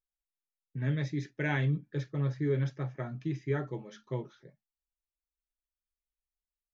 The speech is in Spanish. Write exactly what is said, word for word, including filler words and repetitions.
Nemesis Prime es conocido en esta franquicia como Scourge.